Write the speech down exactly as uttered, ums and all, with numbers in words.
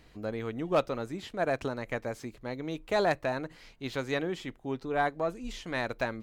mondani, hogy nyugaton az ismeretleneket eszik meg, még keleten és az ilyen ősibb kultúrákban az ismert